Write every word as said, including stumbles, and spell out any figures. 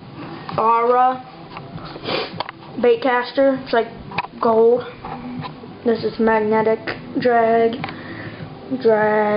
Aura baitcaster. It's like gold. This is magnetic drag. Drag.